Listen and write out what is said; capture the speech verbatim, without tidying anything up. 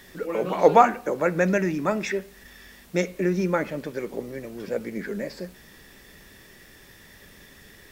On va, on va même le dimanche, mais le dimanche entre les communes, vous avez une jeunesse.